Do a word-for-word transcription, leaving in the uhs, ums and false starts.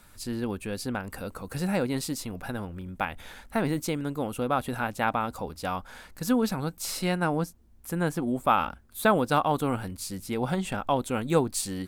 其实我觉得是蛮可口。可是他有一件事情我不太能明白，他每次见面都跟我说要不要去他的家帮他口交，可是我想说天哪，我真的是无法，虽然我知道澳洲人很直接，我很喜欢澳洲人又直